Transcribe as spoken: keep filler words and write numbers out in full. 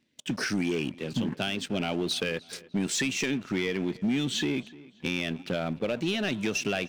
to create. And sometimes when I was a musician, creating with music, and uh, but at the end, I just like